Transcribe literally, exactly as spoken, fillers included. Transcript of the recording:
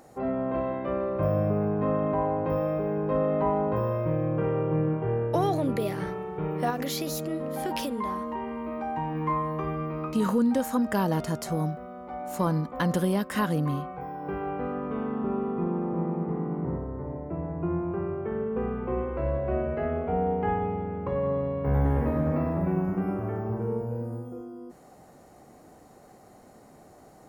Ohrenbär. Hörgeschichten für Kinder. Die Hunde vom Galata-Turm von Andrea Karimi.